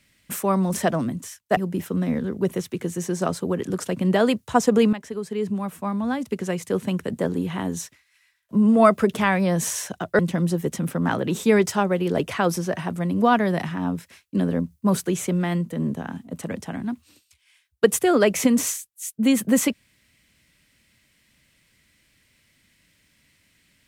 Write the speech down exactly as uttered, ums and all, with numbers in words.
formal settlements. That you'll be familiar with this because this is also what it looks like in Delhi. Possibly Mexico City is more formalized because I still think that Delhi has more precarious uh, in terms of its informality. Here it's already like houses that have running water, that have, you know, that are mostly cement and uh, et cetera, et cetera. No? But still, like since this, this